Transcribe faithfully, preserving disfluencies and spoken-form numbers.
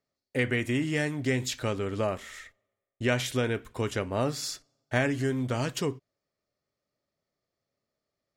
Ebediyen genç kalırlar. Yaşlanıp kocamaz, her gün daha çok